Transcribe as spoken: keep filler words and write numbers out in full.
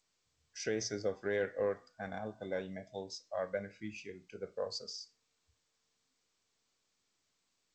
Traces of rare earth and alkali metals are beneficial to the process.